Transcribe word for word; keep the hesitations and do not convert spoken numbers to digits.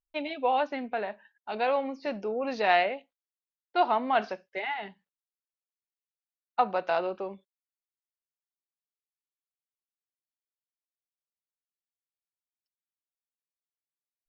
नहीं नहीं, बहुत सिंपल है। अगर वो मुझसे दूर जाए तो हम मर सकते हैं। अब बता दो तुम।